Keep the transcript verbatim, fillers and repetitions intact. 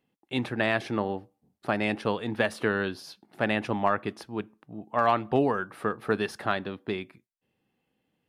international financial investors, financial markets would are on board for, for this kind of big